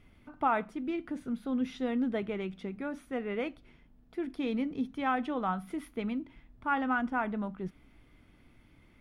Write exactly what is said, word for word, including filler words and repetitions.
AK Parti bir kısım sonuçlarını da gerekçe göstererek Türkiye'nin ihtiyacı olan sistemin parlamenter demokrasi